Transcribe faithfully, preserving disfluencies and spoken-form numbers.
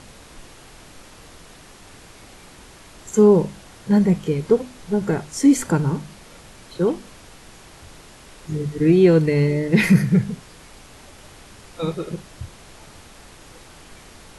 そう、なんだっけ、ど、なんか、スイスかなでしょ。ずるいよね。